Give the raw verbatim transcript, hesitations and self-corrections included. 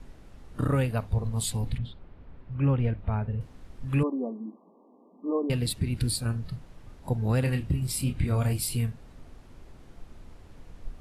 ruega por nosotros. Gloria al Padre, gloria al Hijo, gloria al Espíritu Santo, como era en el principio, ahora y siempre,